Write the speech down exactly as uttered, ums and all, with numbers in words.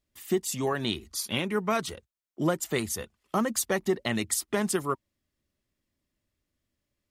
fits your needs and your budget. Let's face it, unexpected and expensive repairs